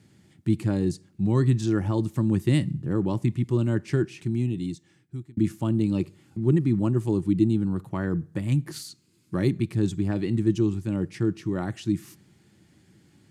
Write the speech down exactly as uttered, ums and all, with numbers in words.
because mortgages are held from within. There are wealthy people in our church communities who can be funding. Like, wouldn't it be wonderful if we didn't even require banks, right? Because we have individuals within our church who are actually